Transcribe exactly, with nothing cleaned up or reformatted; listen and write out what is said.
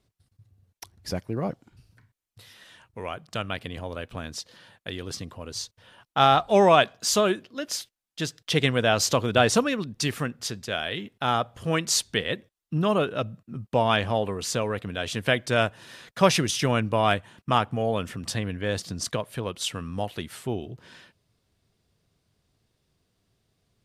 Exactly right. All right. Don't make any holiday plans. Uh, you're listening, Qantas. Uh, all right. So let's just check in with our stock of the day. Something a little different today. Uh, PointsBet, not a, a buy, hold, or a sell recommendation. In fact, uh, Koshy was joined by Mark Morland from Team Invest and Scott Phillips from Motley Fool